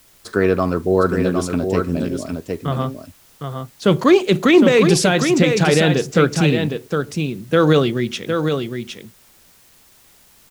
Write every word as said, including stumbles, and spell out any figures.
graded on their board, and they're just going to take them anyway. Just going to take them uh-huh. anyway. Uh-huh. So if Green, if Green so Bay Green, decides Green to take Bay tight end at thirteen, tight end at thirteen, they're really reaching. They're really reaching.